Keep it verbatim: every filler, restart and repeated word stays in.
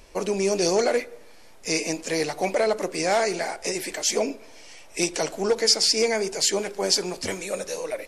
de un millón de dólares eh, entre la compra de la propiedad y la edificación, y calculo que esas cien habitaciones pueden ser unos tres millones de dólares.